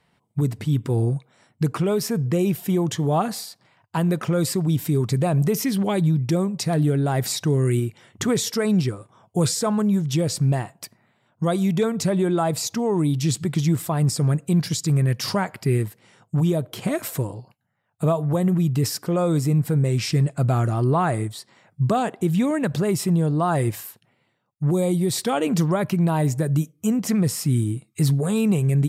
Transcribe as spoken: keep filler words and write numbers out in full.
with people, the closer they feel to us and the closer we feel to them. This is why you don't tell your life story to a stranger or someone you've just met, right? You don't tell your life story just because you find someone interesting and attractive. We are careful about when we disclose information about our lives. But if you're in a place in your life where you're starting to recognize that the intimacy is waning and